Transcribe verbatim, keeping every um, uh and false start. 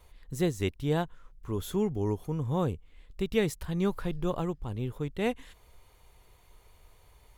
যে যেতিয়া প্ৰচুৰ বৰষুণ হয় তেতিয়া স্থানীয় খাদ্য আৰু পানীৰ সৈতে